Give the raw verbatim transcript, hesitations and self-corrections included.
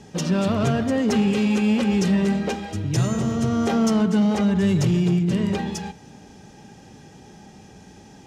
जा रही है, याद आ रही है।